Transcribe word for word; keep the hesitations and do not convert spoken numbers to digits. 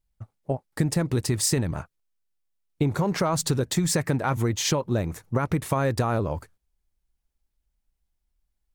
or contemplative cinema. In contrast to the two-second average shot length, rapid-fire dialogue